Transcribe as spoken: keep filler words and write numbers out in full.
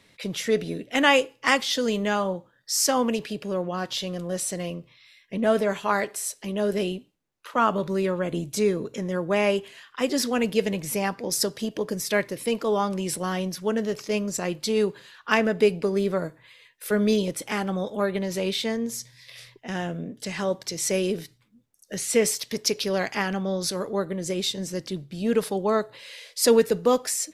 contribute. And I actually know so many people are watching and listening. I know their hearts. I know they probably already do in their way. I just want to give an example so people can start to think along these lines. One of the things I do, I'm a big believer. For me, it's animal organizations um, to help to save, assist particular animals or organizations that do beautiful work. So with the books,